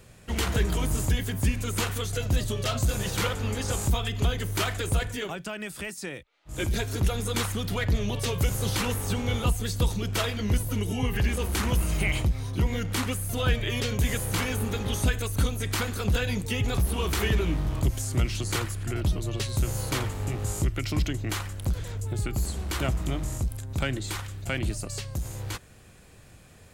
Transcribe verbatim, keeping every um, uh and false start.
Dein größtes Defizit ist selbstverständlich und anständig rappen. Ich hab Farid mal gefragt, er sagt dir: Halt deine Fresse. Dein Pad wird langsam, es wird wacken, Mutterwitz und Schluss. Junge, lass mich doch mit deinem Mist in Ruhe wie dieser Fluss. Junge, du bist so ein elendiges Wesen, denn du scheiterst konsequent dran, deinen Gegner zu erwähnen. Ups, Mensch, das ist jetzt blöd. Also das ist jetzt, ja, hm, wird mir schon stinken. Das ist jetzt, ja, ne? Peinlich. Peinlich ist das.